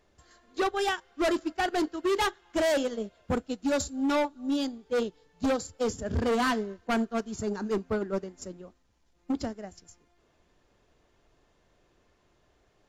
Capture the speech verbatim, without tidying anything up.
yo voy a glorificarme en tu vida, créele, porque Dios no miente, Dios es real. ¿Cuántos dicen amén, pueblo del Señor? Muchas gracias.